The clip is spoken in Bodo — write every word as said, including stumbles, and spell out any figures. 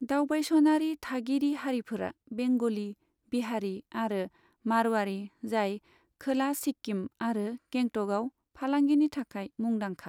दावबायसनारि थागिरि हारिफोरा बेंगलि, बिहारी आरो मारवाड़ी, जाय खोला सिक्किम आरो गेंटकआव फालांगिनि थाखाय मुंदांखा।